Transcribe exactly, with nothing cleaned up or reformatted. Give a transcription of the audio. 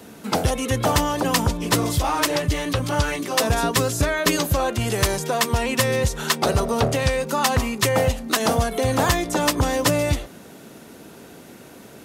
Daddy the don't know, it goes farther than the mind goes. That I will serve you for the rest of my days. I no go take holiday. Now you want the light up my way.